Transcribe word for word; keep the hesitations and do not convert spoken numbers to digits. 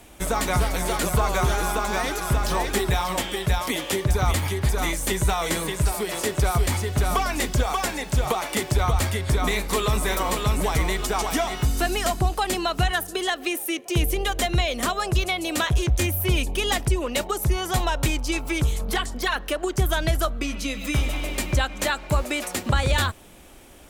Zaga, Zaga, Zaga, drop it down, pick it up. This is how you switch it up, burn it up, back it up. Nickel on zero, wind it up. Femi Okonko ni maveras bila V C T, sindo the main, hao wengine ni ma E T C. Kila tune, ebu sizo ma B G V. Jack Jack, ebu cheza nezo B G V. Jack Jack kwa beat, mbaya.